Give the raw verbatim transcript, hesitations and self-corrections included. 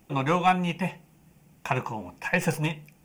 この両岸にて軽くを大切に